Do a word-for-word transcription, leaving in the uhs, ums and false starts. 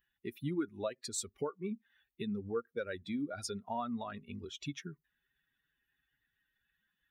If you would like to support me in the work that I do as an online English teacher,